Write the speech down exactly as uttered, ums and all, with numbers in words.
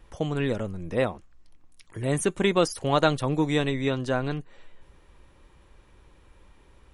포문을 열었는데요. 랜스 프리버스 공화당 전국위원회 위원장은